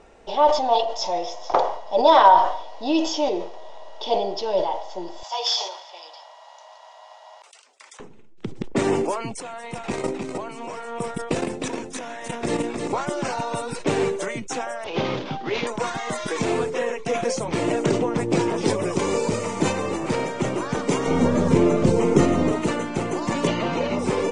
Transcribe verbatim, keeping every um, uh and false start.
how to make toast, and now you too can enjoy that sensational food. One time, one world, two times, one love, three times, rewind, cause I'ma dedicate this song to everyone that can feel it.